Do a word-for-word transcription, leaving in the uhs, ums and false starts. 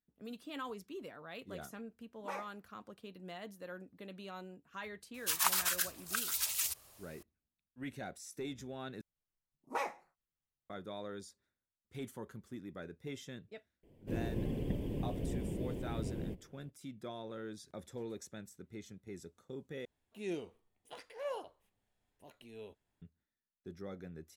I mean, you can't always be there, right? Like yeah. some people are on complicated meds that are going to be on higher tiers no matter what you do. Right. Recap. Stage one is five dollars, paid for completely by the patient. Yep. Then up to four thousand twenty dollars of total expense, the patient pays a copay. Fuck you. Fuck you. Fuck you. The drug and the